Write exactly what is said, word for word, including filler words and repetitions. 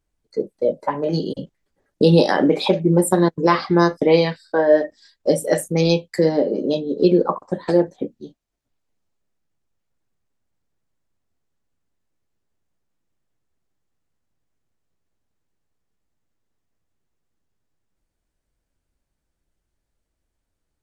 بت- بتعملي ايه؟ يعني بتحبي مثلا لحمة، فراخ، آه، أس- اسماك، آه، يعني ايه الاكتر حاجة بتحبيها؟